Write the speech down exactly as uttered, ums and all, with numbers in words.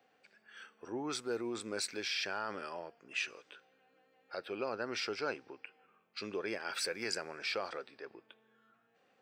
روز به روز مثل شمع آب می شد. فتح‌الله آدم شجاعی بود، چون دوره افسری زمان شاه را دیده بود.